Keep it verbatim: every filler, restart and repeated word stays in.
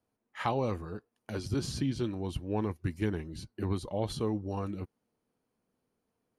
However, as this season was one of beginnings, it was also one of